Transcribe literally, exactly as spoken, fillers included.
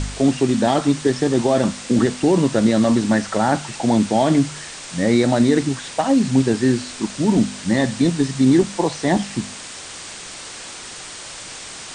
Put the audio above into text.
consolidados. A gente percebe agora um retorno também a nomes mais clássicos, como Antônio, né, e a maneira que os pais muitas vezes procuram, né, dentro desse primeiro processo